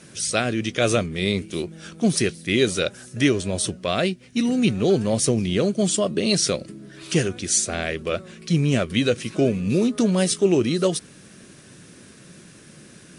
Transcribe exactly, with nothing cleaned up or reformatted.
aniversário de casamento. Com certeza, Deus nosso Pai iluminou nossa união com sua bênção. Quero que saiba que minha vida ficou muito mais colorida aos